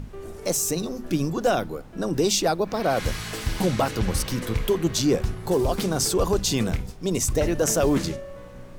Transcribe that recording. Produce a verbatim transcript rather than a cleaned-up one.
é sem um pingo d'água. Não deixe água parada. Combata o mosquito todo dia. Coloque na sua rotina. Ministério da Saúde.